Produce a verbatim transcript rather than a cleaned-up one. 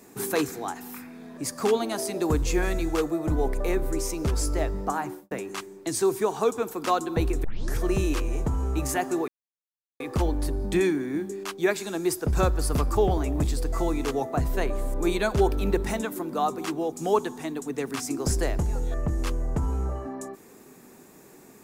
faith life. He's calling us into a journey where we would walk every single step by faith. And so if you're hoping for God to make it very clear exactly what you're called to do, you're actually going to miss the purpose of a calling, which is to call you to walk by faith, where you don't walk independent from God, but you walk more dependent with every single step.